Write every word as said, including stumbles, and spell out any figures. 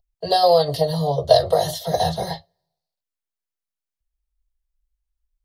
No one can hold their breath forever.